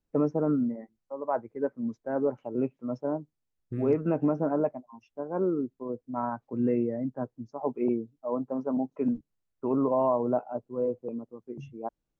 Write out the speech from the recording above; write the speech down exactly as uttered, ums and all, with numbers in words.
انت مثلا يعني ان شاء الله بعد كده في المستقبل خلفت مثلا، مم. وابنك مثلا قال لك انا هشتغل في- مع الكليه، انت هتنصحه بايه؟ او انت مثلا ممكن تقول له اه او لا، توافق ما توافقش يعني.